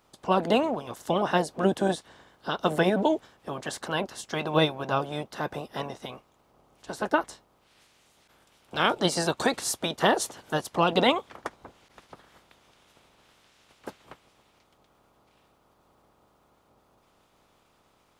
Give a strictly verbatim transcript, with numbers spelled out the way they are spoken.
plugged in, when your phone has Bluetooth uh, available, it will just connect straight away without you tapping anything. Just like that. Now this is a quick speed test. Let's plug it in.